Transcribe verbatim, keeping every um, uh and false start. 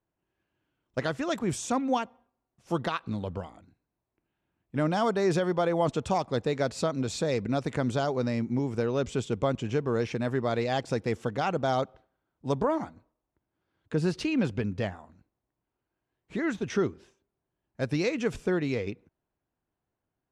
Like, I feel like we've somewhat forgotten LeBron. You know, nowadays everybody wants to talk like they got something to say, but nothing comes out when they move their lips, just a bunch of gibberish, and everybody acts like they forgot about LeBron because his team has been down. Here's the truth. At the age of thirty-eight,